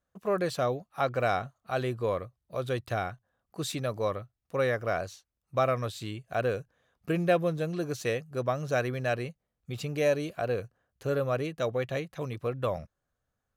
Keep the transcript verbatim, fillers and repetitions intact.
उत्तर प्रदेशआव आग्रा, आलीगढ़, अय'ध्या, कुशीनगर, प्रयागराज, वाराणसी आरो बृन्दाबनजों लोगोसे गोबां जारिमिनारि, मिथिंगायारि आरो धोरोमारि दावबायथाय थावनिफोर दं।